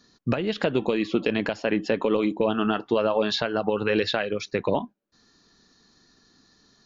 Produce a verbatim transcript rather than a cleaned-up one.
Bai eskatuko dizute nekazaritza ekologikoan onartua dagoen salda bordelesa erosteko?